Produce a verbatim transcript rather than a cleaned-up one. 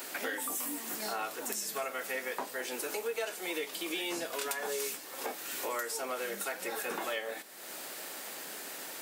Uh, but this is one of our favorite versions. I think we got it from either Kevin O'Reilly or some other eclectic fiddle player.